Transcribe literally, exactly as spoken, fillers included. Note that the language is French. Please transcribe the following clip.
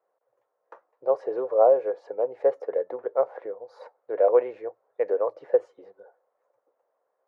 Dans ses ouvrages se manifeste la double influence de la religion et de l'antifascisme.